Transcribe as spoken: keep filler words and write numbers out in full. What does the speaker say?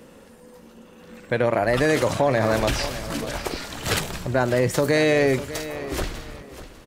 Pero rarete de cojones, además. En plan, de esto que...